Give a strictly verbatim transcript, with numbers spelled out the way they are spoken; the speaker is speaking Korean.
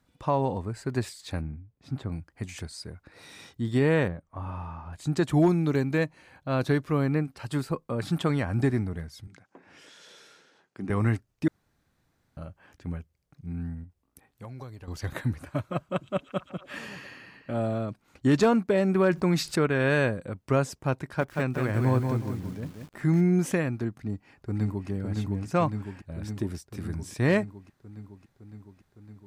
Power of Sebastian 신청해 주셨어요. 이게 아 진짜 좋은 노래인데 아, 저희 프로에는 자주 서, 어, 신청이 안 되는 노래였습니다. 근데 오늘 띄워 아, 정말 음, 영광이라고 생각합니다. 아, 예전 밴드 활동 시절에 브라스 파트 카펜더가 애먹었던 곡인데 금세 엔돌핀이 돋는 곡이에요 하시면서 스티브 스티븐스의